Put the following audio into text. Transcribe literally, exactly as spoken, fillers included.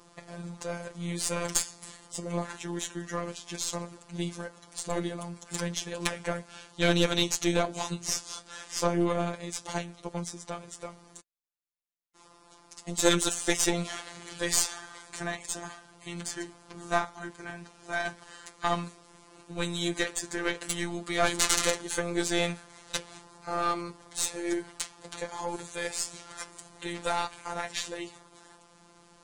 and uh, use uh, something like a jewelry screwdriver to just sort of lever it slowly along, and eventually it'll let go. You only ever need to do that once, so uh, it's a pain, but once it's done, it's done. In terms of fitting this connector into that open end there, um, when you get to do it, you will be able to get your fingers in um, to get hold of this, do that, and actually